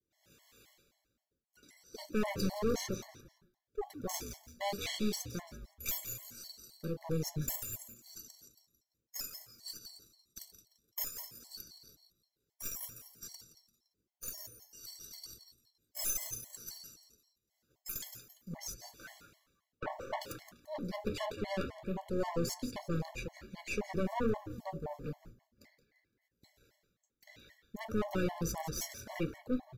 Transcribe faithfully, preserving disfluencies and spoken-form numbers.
Replacement. Для печати приготували стільки помочок, якщо довольно добре. Накладаємо зараз рибку.